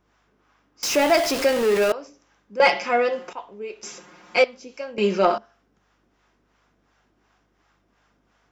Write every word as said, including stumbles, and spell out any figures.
shredded chicken noodles, blackcurrant pork ribs, and chicken liver.